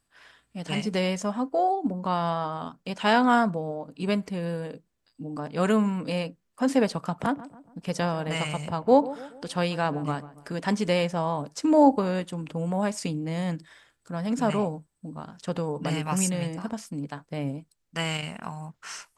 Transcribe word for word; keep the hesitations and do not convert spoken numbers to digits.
예, 단지 네. 내에서 하고 뭔가 예, 다양한 뭐 이벤트 뭔가 여름의 컨셉에 적합한 계절에 네. 적합하고 또 저희가 네. 뭔가 그 단지 내에서 친목을 좀 도모할 수 있는 그런 네. 행사로 뭔가 저도 많이 네, 고민을 맞습니다. 해봤습니다. 네. 네, 어,